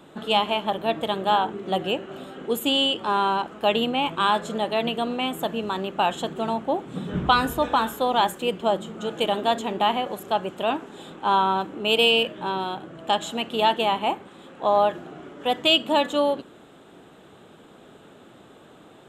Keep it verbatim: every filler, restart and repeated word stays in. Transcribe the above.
किया है हर घर तिरंगा लगे, उसी कड़ी में आज नगर निगम में सभी माननीय पार्षदगणों को पाँच सौ पाँच सौ राष्ट्रीय ध्वज जो तिरंगा झंडा है उसका वितरण मेरे आ, कक्ष में किया गया है। और प्रत्येक घर जो